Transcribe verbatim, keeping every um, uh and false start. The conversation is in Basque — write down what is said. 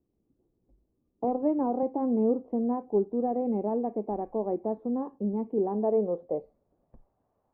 Ordena horretan neurtzen da kulturaren eraldaketarako gaitasuna Iñaki Landaren ustez.